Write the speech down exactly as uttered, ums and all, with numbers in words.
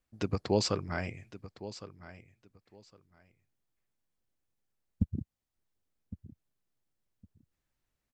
ده بتواصل معايا ده بتواصل معايا ده بتواصل معايا